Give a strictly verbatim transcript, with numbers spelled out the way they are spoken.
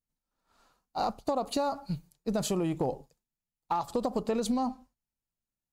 Α, τώρα πια ήταν φυσιολογικό. Αυτό το αποτέλεσμα